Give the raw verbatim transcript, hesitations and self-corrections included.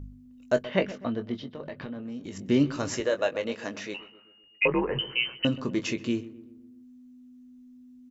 A tax on the digital economy is being considered by many countries, although enforcement could be tricky.